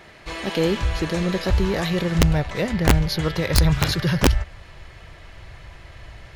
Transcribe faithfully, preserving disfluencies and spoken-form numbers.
Oke, okay, sudah mendekati akhir map ya, dan seperti S M A sudah